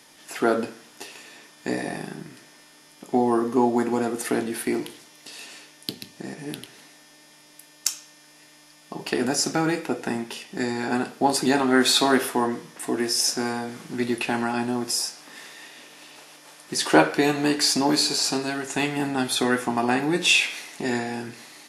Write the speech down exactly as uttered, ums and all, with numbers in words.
thread, uh, or go with whatever thread you feel. Uh, okay, that's about it, I think. Uh, and once again, I'm very sorry for for this uh, video camera. I know it's it's crappy and makes noises and everything, and I'm sorry for my language. Uh,